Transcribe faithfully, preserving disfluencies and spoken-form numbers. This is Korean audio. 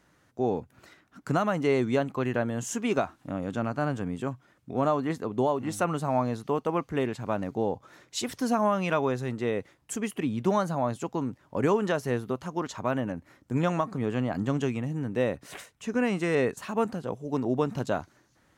고 그나마 이제 위안거리라면 수비가 여전하다는 점이죠. 원아웃 일, 노아웃 일, 삼루 상황에서도 더블 플레이를 잡아내고 시프트 상황이라고 해서 이제 수비수들이 이동한 상황에서 조금 어려운 자세에서도 타구를 잡아내는 능력만큼 여전히 안정적이긴 했는데 최근에 이제 사 번 타자 혹은 오 번 타자